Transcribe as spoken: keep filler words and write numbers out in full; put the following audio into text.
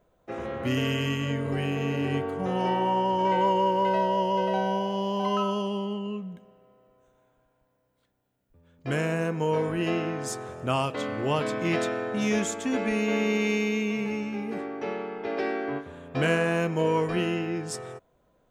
be recalled. Memories, not what it used to be. Memories